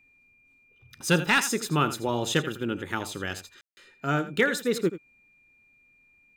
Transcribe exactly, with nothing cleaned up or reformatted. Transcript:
So the past six months, while Shepard's been under house arrest, uh, Garrett's basically